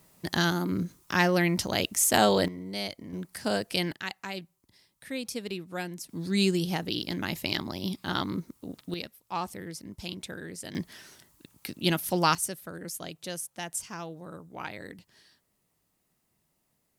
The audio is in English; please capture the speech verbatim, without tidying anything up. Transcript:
Um, I learned to like sew and knit and cook, and I, I creativity runs really heavy in my family. Um, we have authors and painters and, you know, philosophers, like just that's how we're wired.